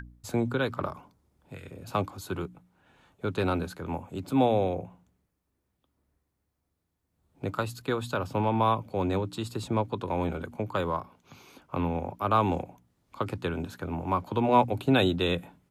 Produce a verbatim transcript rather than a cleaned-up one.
過ぎくらいから、えー、参加する予定なんですけども、いつも寝かしつけをしたらそのままこう寝落ちしてしまうことが多いので、今回はあのアラームをかけてるんですけども、まあ子供が起きないで